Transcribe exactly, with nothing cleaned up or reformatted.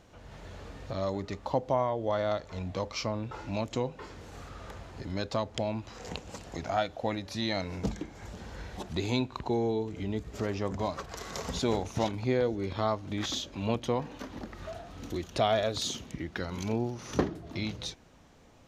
uh, with a copper wire induction motor, a metal pump with high quality, and the Hinkco unique pressure gun. So from here we have this motor with tires. You can move it